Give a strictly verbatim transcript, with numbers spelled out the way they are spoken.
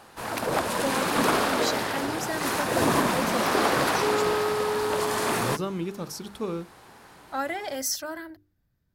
بازم میگه تقصیر توه؟ آره اصرارم